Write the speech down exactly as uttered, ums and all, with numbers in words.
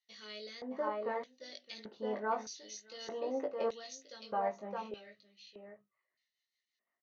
and the Preston Rock Stirling Ewing Bartonshire.